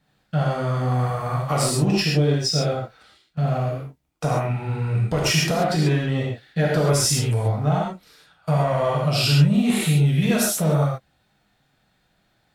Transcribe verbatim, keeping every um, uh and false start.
э, озвучивается э, там, почитателями этого символа. Да? Э, жених и невеста